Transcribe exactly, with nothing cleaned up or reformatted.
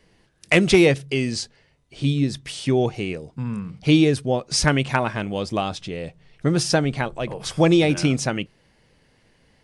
M J F is, he is pure heel. Mm. He is what Sami Callihan was last year. Remember Sami Callihan, like oh, twenty eighteen yeah. Sami